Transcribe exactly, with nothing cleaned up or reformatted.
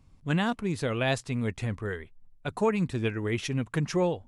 Monopolies are lasting or temporary, according to the duration of control.